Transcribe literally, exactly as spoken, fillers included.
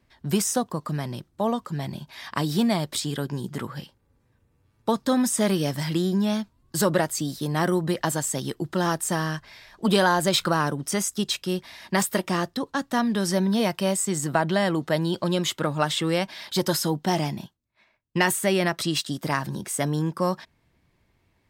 vysokokmeny, polokmeny a jiné přírodní druhy. Potom se ryje v hlíně, zobrací ji na ruby a zase ji uplácá, udělá ze škvárů cestičky, nastrká tu a tam do země jakési zvadlé lupení, o němž prohlašuje, že to jsou pereny. Naseje na příští trávník semínko